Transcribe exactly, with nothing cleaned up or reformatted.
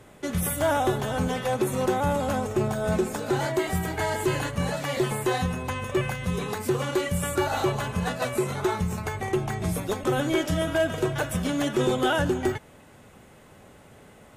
دقراني تلبب أتقمي دولان